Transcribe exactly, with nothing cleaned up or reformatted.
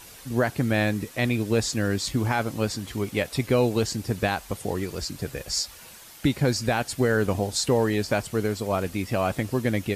recommend any listeners who haven't listened to it yet to go listen to that before you listen to this, because that's where the whole story is. That's where there's a lot of detail. I think we're going to get